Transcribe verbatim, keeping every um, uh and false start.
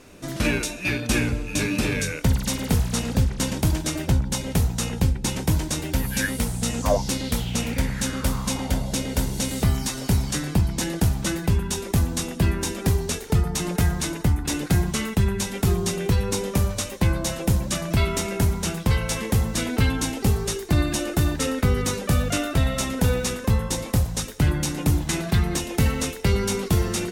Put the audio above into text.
Yeah, yeah, yeah, yeah, yeah.